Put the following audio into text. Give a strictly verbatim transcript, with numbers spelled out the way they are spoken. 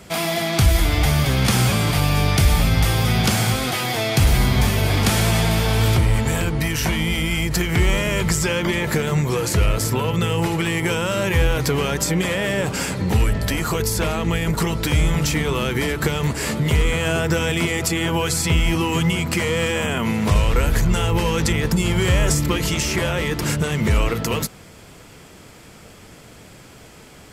Время бежит век за веком, глаза словно угли горят во тьме. Будь ты хоть самым крутым человеком, не одолеть его силу никем. Морок наводит, невест похищает, на мертвом